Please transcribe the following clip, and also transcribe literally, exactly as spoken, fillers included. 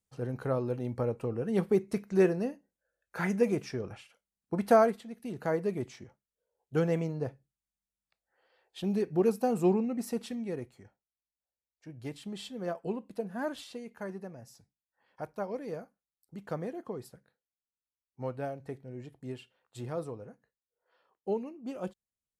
kralların, imparatorların yapıp ettiklerini kayda geçiyorlar. Bu bir tarihçilik değil, kayda geçiyor. Döneminde. Şimdi buradan zorunlu bir seçim gerekiyor. Çünkü geçmişini veya olup biten her şeyi kaydedemezsin. Hatta oraya bir kamera koysak, modern teknolojik bir cihaz olarak, onun bir